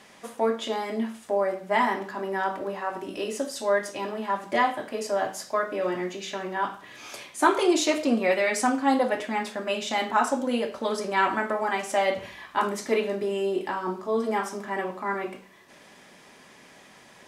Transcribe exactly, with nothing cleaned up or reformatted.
Fortune for them coming up, we have the Ace of Swords and we have Death. Okay, so that's Scorpio energy showing up. Something is shifting here. There is some kind of a transformation, possibly a closing out. Remember when I said um, this could even be um, closing out some kind of a karmic